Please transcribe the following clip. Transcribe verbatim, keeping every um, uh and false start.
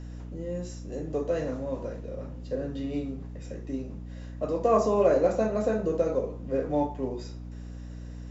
yes then DOTA is like more of like the challenging exciting but DOTA also like last time last time DOTA got more pros